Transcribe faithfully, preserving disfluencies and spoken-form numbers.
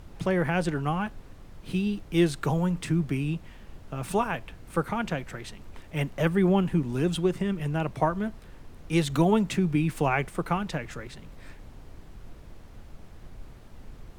player has it or not, he is going to be uh, flagged for contact tracing. And everyone who lives with him in that apartment is going to be flagged for contact tracing.